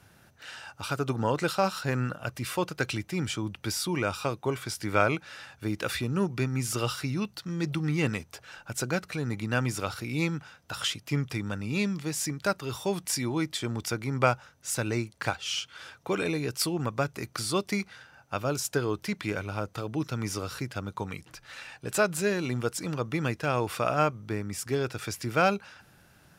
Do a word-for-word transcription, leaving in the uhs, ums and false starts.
אחת הדוגמאות לכך הן עטיפות התקליטים שהודפסו לאחר כל פסטיבל והתאפיינו במזרחיות מדומיינת, הצגת כלי נגינה מזרחיים, תכשיטים תימניים וסמטת רחוב ציורית שמוצגים בה סלי קש. כל אלה יצרו מבט אקזוטי אבל סטריאוטיפי על התרבות המזרחית המקומית. לצד זה, למבצעים רבים הייתה ההופעה במסגרת הפסטיבל